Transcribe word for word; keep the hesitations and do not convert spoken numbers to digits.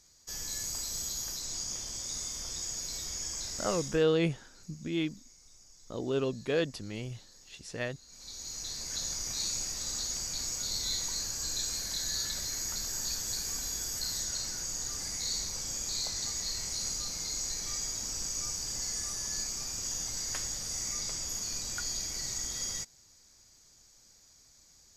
Oh, Billy, be a little good to me, she said.